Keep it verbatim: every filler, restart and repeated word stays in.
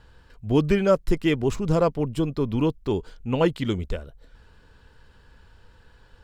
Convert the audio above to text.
বদ্রীনাথ থেকে বসুধারা পর্যন্ত দূরত্ব নয় কিলোমিটার।